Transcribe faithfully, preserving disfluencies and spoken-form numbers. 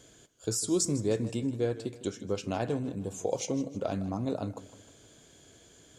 Ressourcen werden gegenwärtig durch Überschneidungen in der Forschung und einen Mangel an